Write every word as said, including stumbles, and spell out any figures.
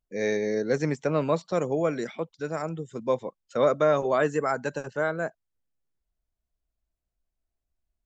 آه، لازم يستنى الماستر هو اللي يحط داتا عنده في البفر، سواء بقى هو عايز يبعت داتا فعلا.